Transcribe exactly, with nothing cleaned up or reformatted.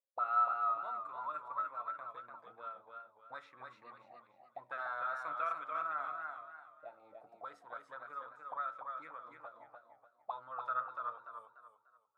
فممكن والله اتفرج على كام فيلم كده وماشي ماشي يعني. انت اصلا تعرف ان انا يعني كنت كويس في الافلام كده وبتفرج على افلام كتير، ولا انت اول مره تعرف تعرف